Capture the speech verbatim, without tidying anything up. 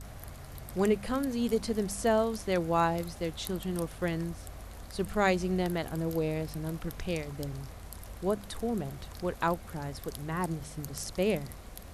When it comes either to themselves, their wives, their children, or friends, surprising them at unawares and unprepared, then what torment, what outcries, what madness and despair!